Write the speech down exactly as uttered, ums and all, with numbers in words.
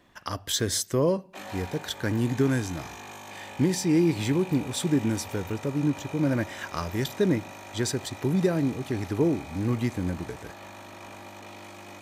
A přesto je takřka nikdo nezná. My si jejich životní osudy dnes ve Vltavínu připomeneme a věřte mi, že se při povídání o těch dvou nudit nebudete.